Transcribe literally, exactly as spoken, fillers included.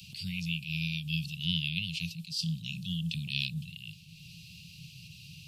crazy guy above the line, which I think is some legal doodad.